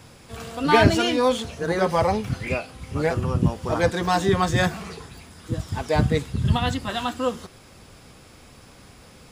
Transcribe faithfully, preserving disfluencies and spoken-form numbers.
Enggak, serius. Buka bareng? Enggak. Enggak. Oke, terima kasih ya Mas ya. Hati-hati. Terima kasih banyak Mas Bro.